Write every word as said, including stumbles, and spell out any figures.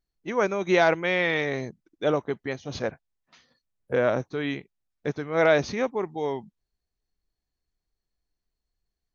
y bueno, guiarme de lo que pienso hacer. Eh, estoy, estoy muy agradecido por, por,